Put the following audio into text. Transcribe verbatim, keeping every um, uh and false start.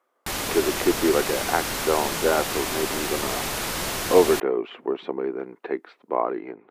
because it could be like an accidental death or maybe even an overdose where somebody then takes the body and